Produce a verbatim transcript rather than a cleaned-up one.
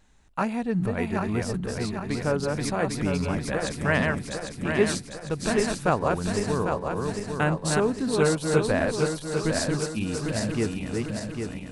I had invited Elizabeth because, besides being my best friend, he is the best fellow in the world, and so deserves the best Christmas Eve can give you.